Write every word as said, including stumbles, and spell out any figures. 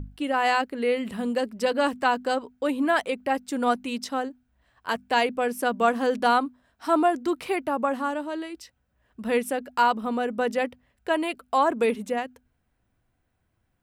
किरायाक लेल ढङ्गक जगह ताकब ओहिना एकटा चुनौती छल, आ ताहि पर सँ बढ़ल दाम हमर दुखे टा बढ़ा रहल अछि। भरिसक आब हमर बजट कनेक आओर बढ़ि जायत।